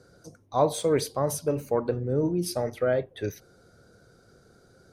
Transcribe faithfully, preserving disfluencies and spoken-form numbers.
also responsible for the movie soundtrack to